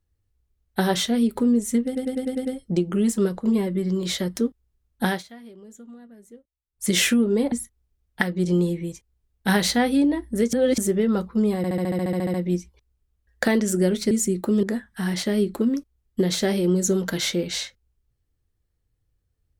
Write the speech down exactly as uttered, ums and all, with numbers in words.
aha shaaha ikumi zibiri degrees makumi abiri n'ishatu, aha shaaha emwe z'omwabazyo zishuume abiri n'ibiri, aha shaaha ina z'ekiro zibe makumi abiri kandi zigarukire ziikumiga aha shaaha ikumi na shaaha emwe z'omukasheeshe.